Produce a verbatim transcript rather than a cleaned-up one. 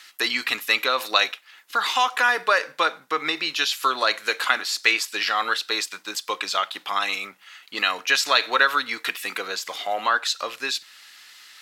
that you can think of, like for Hawkeye, but but but maybe just for like the kind of space, the genre space that this book is occupying, you know, just like whatever you could think of as the hallmarks of this.